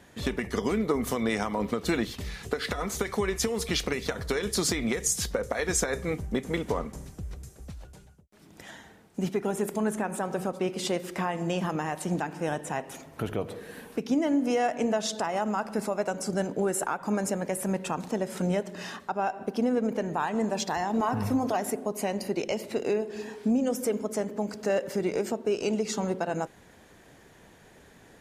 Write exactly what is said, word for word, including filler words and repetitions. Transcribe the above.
Die Begründung von Nehammer und natürlich der Stand der Koalitionsgespräche aktuell zu sehen jetzt bei beide Seiten mit Milborn. Ich begrüße jetzt Bundeskanzler und ÖVP-Chef Karl Nehammer. Herzlichen Dank für Ihre Zeit. Grüß Gott. Beginnen wir in der Steiermark, bevor wir dann zu den U S A kommen. Sie haben ja gestern mit Trump telefoniert. Aber beginnen wir mit den Wahlen in der Steiermark. Mhm. fünfunddreißig Prozent für die FPÖ, minus zehn Prozentpunkte für die ÖVP, ähnlich schon wie bei der